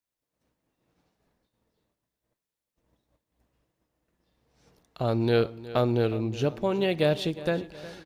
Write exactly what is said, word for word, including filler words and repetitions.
Anlıyor, anlıyorum. Japonya gerçekten